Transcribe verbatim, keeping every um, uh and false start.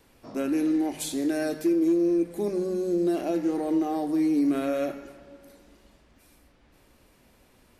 للمحسنات منكن أجرا عظيما.